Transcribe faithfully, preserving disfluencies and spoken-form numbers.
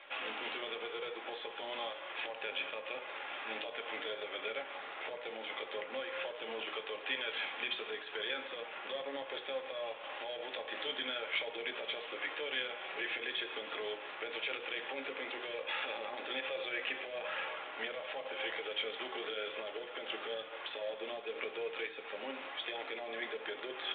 Din punctul meu de vedere, după o săptămână foarte agitată, din toate punctele de vedere, foarte mulți jucători noi, foarte mulți jucători tineri, lipsă de experiență, dar una peste alta au avut atitudine și au dorit această victorie. Îi felicit pentru, pentru cele trei puncte, pentru că am întâlnit azi o echipă, mi-era foarte frică de acest lucru de Znagov, pentru că s-au adunat de vreo două, trei săptămâni, știam că n-au nimic de pierdut.